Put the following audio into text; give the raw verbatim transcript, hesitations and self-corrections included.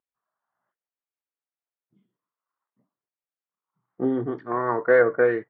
Ujú. Ah, ok, ok.